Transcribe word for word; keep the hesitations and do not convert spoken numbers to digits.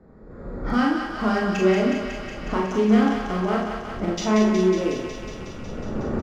Han Han Duan, Hartinah Ahmad and Chai Yee Wei.